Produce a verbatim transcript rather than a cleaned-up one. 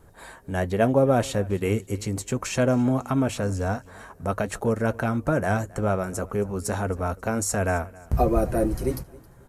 nagira ngo abashabire ekintu cyo kusharamu amashaza bakakikorera Kampala tebabanza kwebuza haruba kansara abatandikire